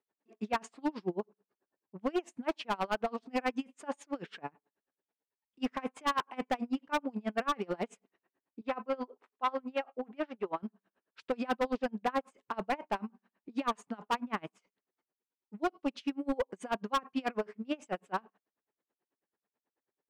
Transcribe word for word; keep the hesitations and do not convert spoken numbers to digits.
Я служу. Вы сначала должны родиться свыше. И хотя это никому не нравилось, я был вполне убежден, что я должен дать об этом ясно понять. Вот почему за два первых месяца